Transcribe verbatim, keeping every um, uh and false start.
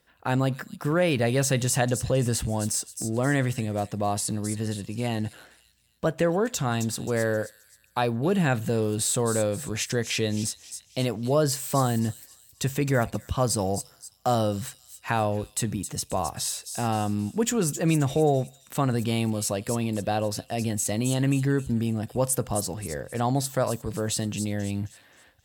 I'm like, great, I guess I just had to play this once, learn everything about the boss, and revisit it again. But there were times where I would have those sort of restrictions, and it was fun to figure out the puzzle of how to beat this boss. Um, which was, I mean, the whole fun of the game was like going into battles against any enemy group and being like, what's the puzzle here? It almost felt like reverse engineering